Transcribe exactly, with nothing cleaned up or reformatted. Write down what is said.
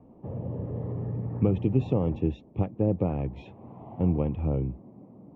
Most of the scientists packed their bags and went home.